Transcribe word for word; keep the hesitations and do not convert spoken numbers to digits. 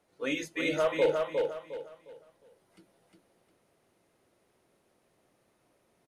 Please be Please humble. Be humble. humble.